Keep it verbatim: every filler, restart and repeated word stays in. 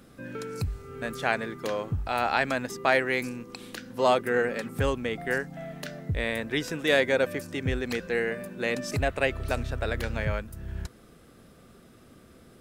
ng channel ko. Uh, I'm an aspiring vlogger and filmmaker. And recently I got a fifty millimeter lens. Tinatry ko lang siya talaga ngayon.